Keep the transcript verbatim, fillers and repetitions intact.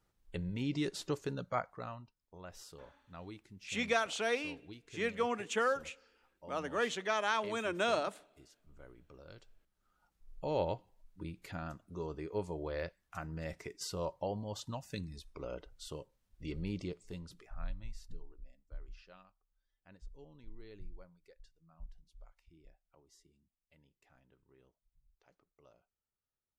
Immediate stuff in the background, less so. Now we can change. She got saved. So she's going to church. So by the grace of God, I win enough. It's very blurred. Or we can go the other way and make it so almost nothing is blurred. So the immediate things behind me still remain very sharp. And it's only really when we get to the mountains back here are we seeing any kind of real type of blur.